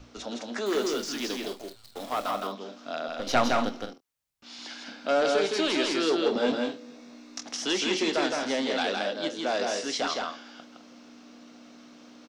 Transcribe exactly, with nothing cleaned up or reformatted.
从从各自之间的文化当中呃很相相等，呃所以这也是我们持续这段时间以来呢一直在思想。